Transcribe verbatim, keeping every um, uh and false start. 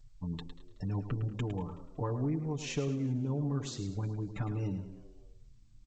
and open the door, or we will show you no mercy when we come in.